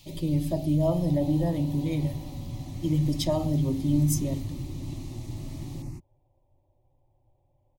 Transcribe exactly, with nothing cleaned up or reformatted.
que, fatigados de la vida aventurera y despechados del botín incierto,